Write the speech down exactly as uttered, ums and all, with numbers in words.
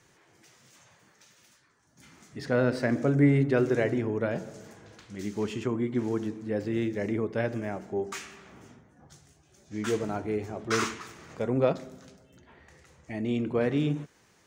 इसका सैंपल भी जल्द रेडी हो रहा है। मेरी कोशिश होगी कि वो जैसे ही रेडी होता है तो मैं आपको वीडियो बना के अपलोड करूँगा। Any inquiry